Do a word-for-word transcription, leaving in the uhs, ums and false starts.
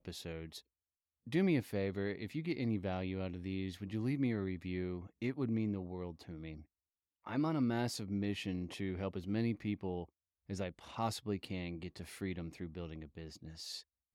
episodes. Do me a favor, if you get any value out of these, would you leave me a review? It would mean the world to me. I'm on a massive mission to help as many people as I possibly can get to freedom through building a business.